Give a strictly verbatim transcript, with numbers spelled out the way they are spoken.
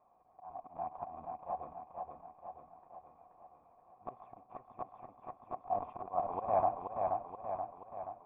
as you are aware, aware, aware, aware.